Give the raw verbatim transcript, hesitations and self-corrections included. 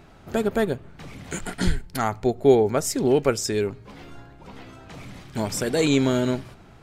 Pega, pega. Ah, Poco, vacilou, parceiro. Ó, sai daí, mano.